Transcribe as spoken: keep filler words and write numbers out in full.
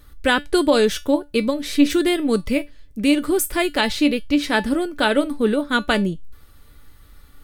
প্রাপ্তবয়স্ক এবং শিশুদের মধ্যে দীর্ঘস্থায়ী কাশির একটি সাধারণ কারণ হল হাঁপানি।